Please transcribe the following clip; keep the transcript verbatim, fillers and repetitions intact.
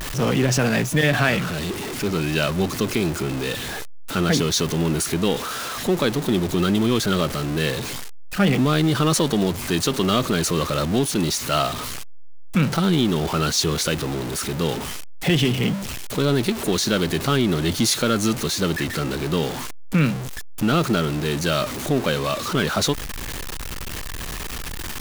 そういらっしゃらないですね。はい、はい、ということでじゃあ僕とケン君で話をしようと思うんですけど、はい、今回特に僕何も用意してなかったんで、はいはい、前に話そうと思ってちょっと長くなりそうだからボツにした単位のお話をしたいと思うんですけど、うん、へいへいへい。これがね結構調べて単位の歴史からずっと調べていったんだけど、うん、長くなるんでじゃあ今回はかなりはしょ